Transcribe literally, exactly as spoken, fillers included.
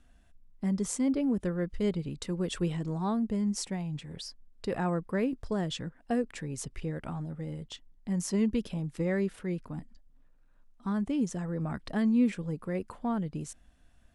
and descending with a rapidity to which we had long been strangers, to our great pleasure oak trees appeared on the ridge, and soon became very frequent. On these I remarked unusually great quantities